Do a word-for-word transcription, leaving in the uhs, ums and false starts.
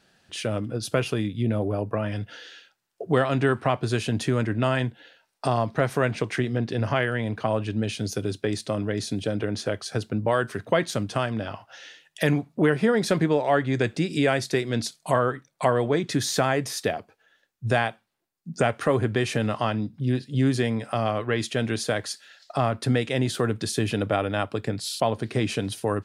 which um, especially you know well, Brian, where under Proposition two hundred nine, uh, preferential treatment in hiring and college admissions that is based on race and gender and sex has been barred for quite some time now. And we're hearing some people argue that D E I statements are are a way to sidestep that that prohibition on u- using uh, race, gender, sex uh, to make any sort of decision about an applicant's qualifications for